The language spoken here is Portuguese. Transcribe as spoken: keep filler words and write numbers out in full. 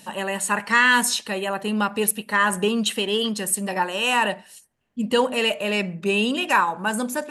ela é sarcástica e ela tem uma perspicaz bem diferente, assim, da galera. Então, ela é, ela é bem legal, mas não precisa